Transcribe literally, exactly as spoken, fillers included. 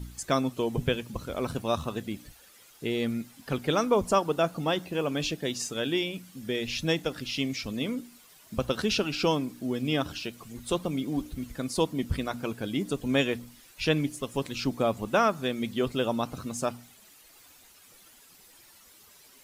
הזכרנו אותו בפרק על החברה החרדית. כלכלן באוצר בדק מה יקרה למשק הישראלי בשני תרחישים שונים. בתרחיש הראשון הוא הניח שקבוצות המיעוט מתכנסות מבחינה כלכלית, זאת אומרת שהן מצטרפות לשוק העבודה ומגיעות לרמת הכנסה